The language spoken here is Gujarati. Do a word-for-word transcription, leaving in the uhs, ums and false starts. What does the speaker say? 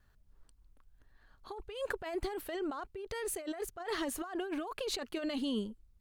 હું પિંક પેન્થર ફિલ્મમાં પીટર સેલર્સ પર હસવાનું રોકી શક્યો નહીં.